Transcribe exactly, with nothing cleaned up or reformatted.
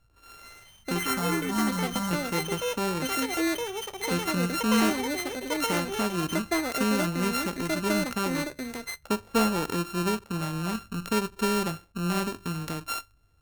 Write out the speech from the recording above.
ekaramu ekintu kyakabiri kinyunyute eby'omukazi okwaho ejuru kumanya nk'eruteera nari engagi.